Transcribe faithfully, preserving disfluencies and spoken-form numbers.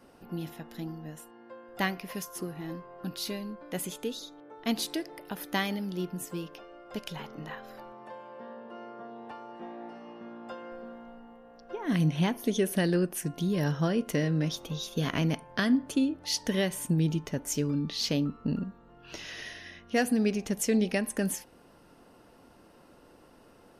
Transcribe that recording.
mit mir verbringen wirst. Danke fürs Zuhören und schön, dass ich dich ein Stück auf deinem Lebensweg begleiten darf. Ja, ein herzliches Hallo zu dir. Heute möchte ich dir eine Anti-Stress-Meditation schenken. Ja, es ist eine Meditation, die ganz, ganz